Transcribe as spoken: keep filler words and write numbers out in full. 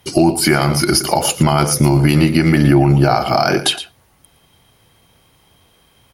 Ozeans ist oftmals nur wenige Millionen Jahre alt.